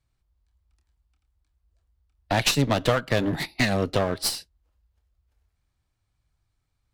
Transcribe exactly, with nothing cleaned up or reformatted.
Actually, my dart gun ran out of darts.